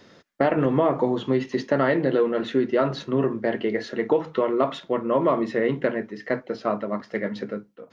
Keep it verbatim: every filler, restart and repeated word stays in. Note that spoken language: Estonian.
Pärnu maakohus mõistis täna ennelõunal süüdi Ants Nurnbergi, kes oli kohtu all lapsporno omamise ja internetis kättesaadavaks tegemise tõttu.